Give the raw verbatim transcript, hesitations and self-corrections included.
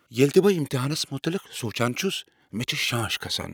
ییٚلہ تہ بہٕ امتحانس متعلق سونچان چھس، مےٚ چھےٚ شانش كھسان ۔